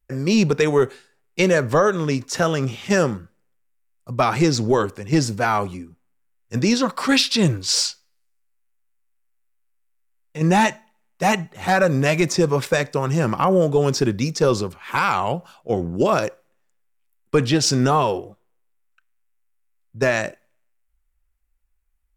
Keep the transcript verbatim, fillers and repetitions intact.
me, but they were inadvertently telling him about his worth and his value. And these are Christians. And that, that had a negative effect on him. I won't go into the details of how or what, but just know that